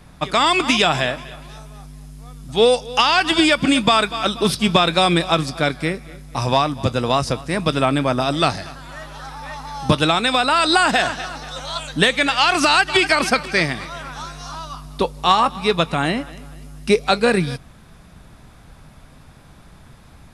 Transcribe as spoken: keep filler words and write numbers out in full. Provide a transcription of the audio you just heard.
मकाम दिया है, वो आज भी अपनी बार उसकी बारगाह में अर्ज करके अहवाल बदलवा सकते हैं। बदलाने वाला अल्लाह है, बदलाने वाला अल्लाह है, लेकिन अर्ज आज भी कर सकते हैं। तो आप ये बताएं कि अगर